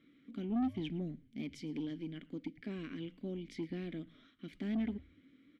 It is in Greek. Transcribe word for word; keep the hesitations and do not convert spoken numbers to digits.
προκαλούν εθισμό, έτσι, δηλαδή ναρκωτικά, αλκοόλ, τσιγάρο, αυτά ενεργοποιούν